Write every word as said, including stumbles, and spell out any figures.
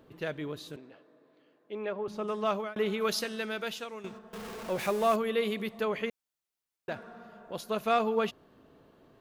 الكتاب والسنة. إنه صلى الله عليه وسلم بشر أوحى الله إليه بالتوحيد واصطفاه